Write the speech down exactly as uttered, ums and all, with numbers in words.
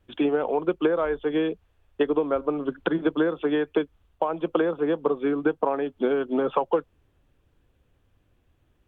team ਹੈ ਉਹਨਾਂ ਦੇ ਪਲੇਅਰ ਆਏ ਸੀਗੇ, ਇੱਕ ਦੋ ਮੈਲਬਨ ਵਿਕਟਰੀ ਦੇ ਪਲੇਅਰ ਸੀਗੇ ਤੇ ਪੰਜ ਪਲੇਅਰ ਸੀਗੇ ਬ੍ਰਾਜ਼ੀਲ ਦੇ ਪੁਰਾਣੀ ਸੌਕਰ